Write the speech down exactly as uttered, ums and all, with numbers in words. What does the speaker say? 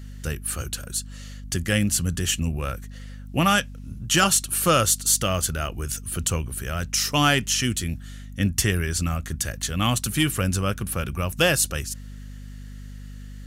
date photos to gain some additional work. When I just first started out with photography, I tried shooting interiors and architecture and asked a few friends if I could photograph their space.